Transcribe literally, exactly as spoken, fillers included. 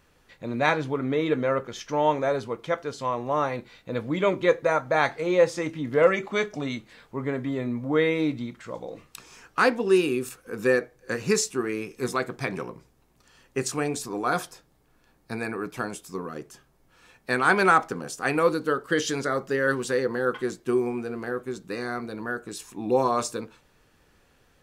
And that is what made America strong. That is what kept us online. And if we don't get that back ASAP very quickly, we're going to be in way deep trouble. I believe that history is like a pendulum. It swings to the left, and then it returns to the right. And I'm an optimist. I know that there are Christians out there who say America's doomed, and America's damned, and America's lost. And